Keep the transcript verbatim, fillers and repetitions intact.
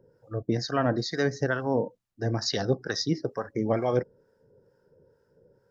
Lo pienso, lo analizo y debe ser algo demasiado preciso, porque igual va a haber